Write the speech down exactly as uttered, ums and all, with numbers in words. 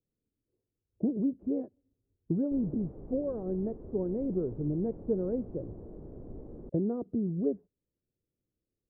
We can't really be for our next door neighbors and the next generation and not be with